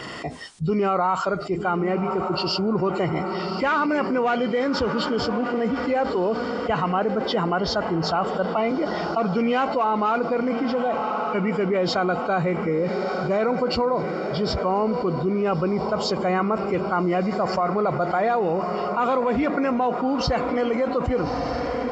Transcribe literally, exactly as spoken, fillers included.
दुनिया और आखिरत की कामयाबी के कुछ उसूल होते हैं। क्या हमने अपने वालिदैन से हुस्न सलूक नहीं किया तो क्या हमारे बच्चे हमारे साथ इंसाफ कर पाएंगे? और दुनिया तो आमाल करने की जगह कभी कभी ऐसा लगता है कि गैरों को छोड़ो, जिस कौम को दुनिया बनी तब से क़यामत के कामयाबी का फार्मूला बताया हो, अगर वही अपने मौकूफ से हटने लगे तो फिर